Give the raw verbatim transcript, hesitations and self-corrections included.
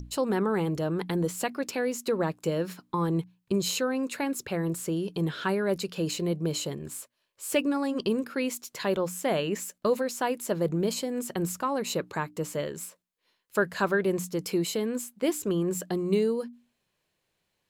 Memorandum and the Secretary's Directive on Ensuring Transparency in Higher Education Admissions, signaling increased Title six oversights of admissions and scholarship practices. For covered institutions, this means a new